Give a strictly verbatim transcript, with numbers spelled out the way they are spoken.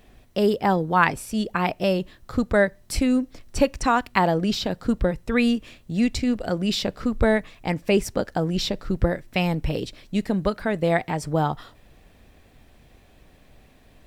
A L Y C I A Cooper two, TikTok at Alicia Cooper three, YouTube Alicia Cooper, and Facebook Alicia Cooper fan page. You can book her there as well.